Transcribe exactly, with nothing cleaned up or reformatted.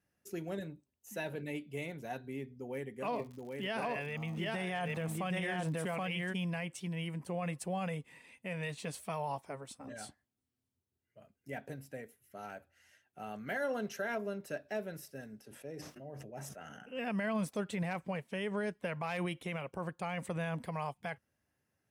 winning seven, eight games, that'd be the way to go. Oh, the way yeah. to go. I mean, yeah, they had their fun they years in their fun eighteen, nineteen, and even twenty twenty, and it's just fell off ever since. Yeah, but, yeah Penn State for five. Uh, Maryland traveling to Evanston to face Northwestern. Yeah, Maryland's thirteen and a half point favorite. Their bye week came at a perfect time for them, coming off back